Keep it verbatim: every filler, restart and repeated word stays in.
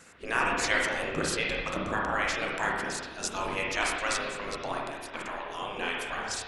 He nodded cheerfully and proceeded with the preparation of breakfast, as though he had just risen from his blanket after a long night's rest.